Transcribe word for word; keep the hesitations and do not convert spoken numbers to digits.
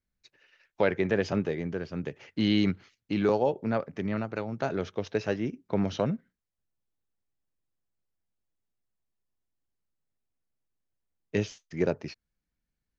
Joder, qué interesante, qué interesante. Y, y luego una, tenía una pregunta, ¿los costes allí cómo son? Es gratis.